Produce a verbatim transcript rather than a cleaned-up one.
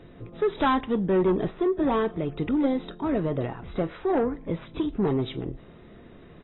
So start with building a simple app like to-do list or a weather app. Step four is state management.